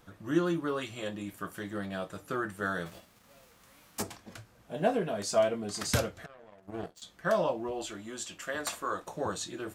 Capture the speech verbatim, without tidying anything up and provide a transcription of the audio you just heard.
Really, really handy for figuring out the third variable. Another nice item is a set of parallel rules. Parallel rules are used to transfer a course either